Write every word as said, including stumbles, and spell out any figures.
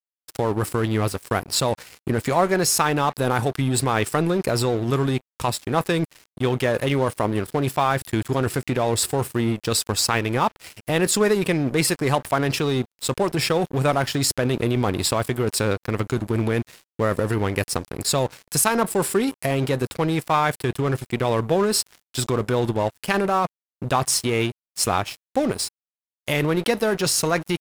for referring you as a friend. So, you know, if you are going to sign up, then I hope you use my friend link, as it'll literally cost you nothing. You'll get anywhere from, you know, twenty-five to two hundred fifty dollars for free just for signing up. And it's a way that you can basically help financially support the show without actually spending any money. So I figure it's a kind of a good win-win where everyone gets something. So to sign up for free and get the twenty-five to two hundred fifty dollars bonus, just go to build wealth canada dot c a slash bonus. And when you get there, just select the